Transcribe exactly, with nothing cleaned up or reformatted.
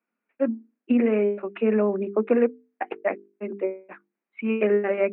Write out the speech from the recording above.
y le dijo que lo único que le pedía era que si él había